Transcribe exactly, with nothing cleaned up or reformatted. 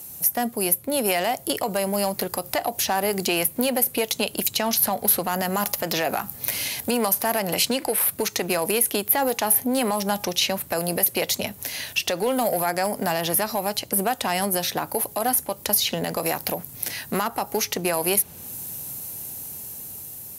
Wstępu jest niewiele i obejmują tylko te obszary, gdzie jest niebezpiecznie i wciąż są usuwane martwe drzewa. Mimo starań leśników w Puszczy Białowieskiej cały czas nie można czuć się w pełni bezpiecznie. Szczególną uwagę należy zachować, zbaczając ze szlaków oraz podczas silnego wiatru. Mapa Puszczy Białowieskiej